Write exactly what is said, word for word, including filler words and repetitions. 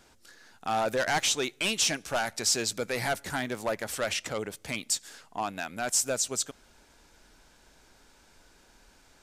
Uh, they're actually ancient practices, but they have kind of like a fresh coat of paint on them. That's, that's what's going on.